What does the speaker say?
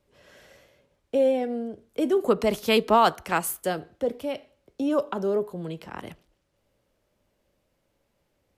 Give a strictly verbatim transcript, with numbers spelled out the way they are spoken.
E, e dunque perché i podcast? Perché io adoro comunicare.